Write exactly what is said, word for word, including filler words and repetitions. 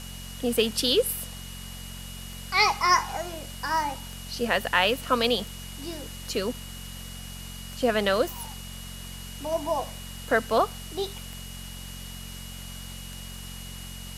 Can you say cheese? I, I, I. She has eyes. How many? Two. Two. Does she have a nose? Purple. Purple. Big.